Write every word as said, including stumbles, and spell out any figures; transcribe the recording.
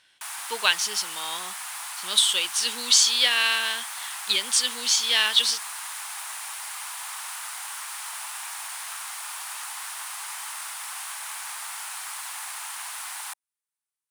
不管是什么什么水之呼吸啊、盐之呼吸啊，就是